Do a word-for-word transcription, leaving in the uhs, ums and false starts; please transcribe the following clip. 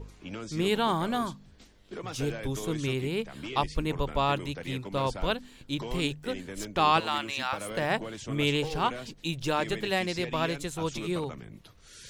में र्हान आं जे तुस मेरे अपने बपार दी कीमता उप्पर इत्थै इक स्टाल लाने आस्तै मेरे शा इजाज़त लैने दे बारे च सोचगे ओ।